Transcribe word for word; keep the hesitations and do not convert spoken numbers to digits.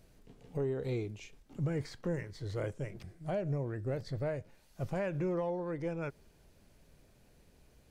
Or your age? My experiences, I think. I have no regrets. If I, if I had to do it all over again, I'd